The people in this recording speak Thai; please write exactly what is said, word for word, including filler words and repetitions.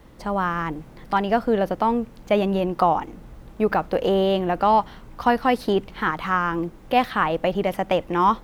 ชวาลตอนนี้ก็คือเราจะต้องใจเย็นๆก่อนอยู่กับตัวเองแล้วก็ค่อยๆคิดหาทางแก้ไขไปทีละสเต็ปเนาะ